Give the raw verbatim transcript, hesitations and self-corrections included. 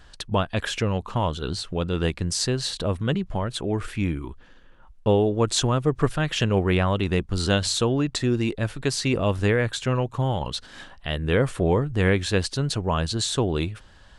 by external causes, whether they consist of many parts or few, or whatsoever perfection or reality they possess solely to the efficacy of their external cause, and therefore their existence arises solely